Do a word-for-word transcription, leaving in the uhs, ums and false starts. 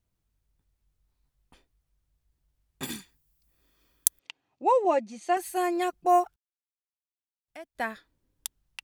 Wowɔ dzisasa nyakpɔ eta.